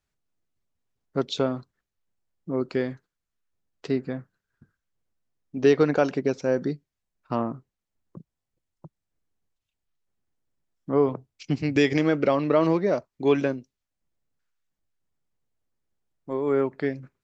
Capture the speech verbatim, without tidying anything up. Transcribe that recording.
अच्छा। ओके। ठीक है। देखो निकाल के कैसा है अभी। हाँ। ओ देखने में ब्राउन ब्राउन हो गया, गोल्डन। ओ ओके।